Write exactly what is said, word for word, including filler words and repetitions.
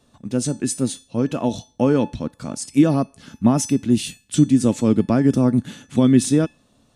Und deshalb ist das heute auch euer Podcast. Ihr habt maßgeblich zu dieser Folge beigetragen. Ich freue mich sehr.